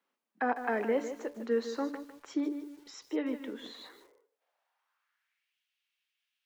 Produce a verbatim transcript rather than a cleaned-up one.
À à l'est de Sancti Spíritus.